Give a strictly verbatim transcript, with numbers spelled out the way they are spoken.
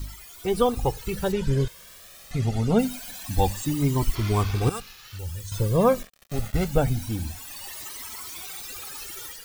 এজন শক্তিশালী বিৰোধী হ'বলৈ বক্সিং ৰিঙত সোমোৱাৰ সময়ত মহেশ্বৰৰ উদ্বেগ বাঢ়িছিল।